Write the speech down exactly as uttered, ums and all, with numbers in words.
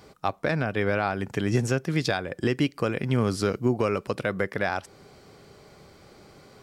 Appena arriverà l'intelligenza artificiale, le piccole news Google potrebbe crearsi.